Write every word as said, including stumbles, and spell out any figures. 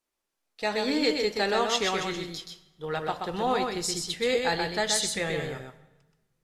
Carrier était alors chez Angélique, dont l'appartement était situé à l'étage supérieur.